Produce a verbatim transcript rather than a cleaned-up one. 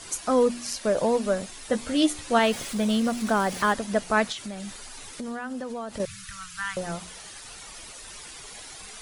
His oaths were over. The priest wiped the name of God out of the parchment and wrung the water into a vial.